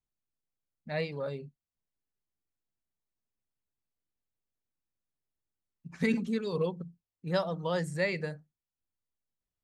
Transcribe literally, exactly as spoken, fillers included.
ايوه ايوه. اتنين كيلو ربع؟ يا الله، ازاي ده؟